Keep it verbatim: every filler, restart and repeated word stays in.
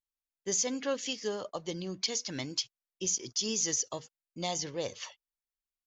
The central figure of the New Testament is Jesus of Nazareth.